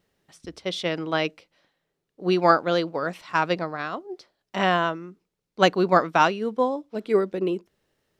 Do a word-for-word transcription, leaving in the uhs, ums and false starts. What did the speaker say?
esthetician, like we weren't really worth having around. Um, like we weren't valuable. Like you were beneath